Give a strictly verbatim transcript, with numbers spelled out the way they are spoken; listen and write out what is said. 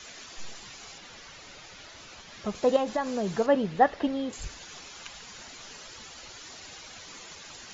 Повторяй за мной, говори, заткнись.